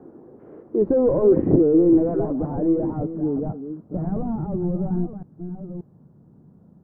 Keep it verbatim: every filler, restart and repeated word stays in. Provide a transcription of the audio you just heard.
isagoo oo sheegay naga dhaxbaxay xaaskeyga waxyaabaha aad wadaan